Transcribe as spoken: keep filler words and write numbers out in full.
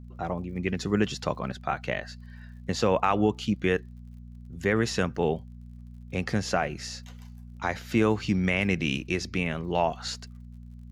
I don't even get into religious talk on this podcast. And so I will keep it very simple and concise. I feel humanity is being lost